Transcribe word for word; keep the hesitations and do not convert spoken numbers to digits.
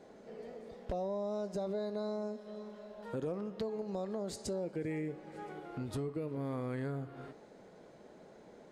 পাওয়া যাবে না। রন্তুং মনশ্চক্রে যোগমায়া